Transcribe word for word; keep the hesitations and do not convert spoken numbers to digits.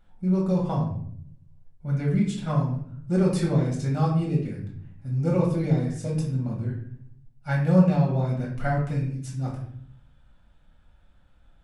We will go home." When they reached home, Little Two Eyes did not eat again, and Little Three Eyes said to the mother, "I know now why that proud thing eats nothing."